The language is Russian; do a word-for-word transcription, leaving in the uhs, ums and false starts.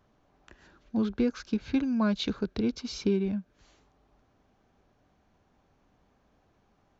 узбекский фильм мачеха третья серия